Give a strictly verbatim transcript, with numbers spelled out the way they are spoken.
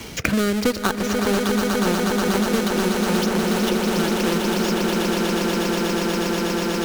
It's commanded at the subordinate level.